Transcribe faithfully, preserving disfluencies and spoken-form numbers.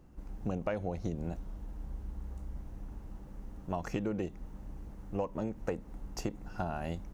เหมือนไปหัวหินนะหมอคิดดูดิรถมันติดชิบหาย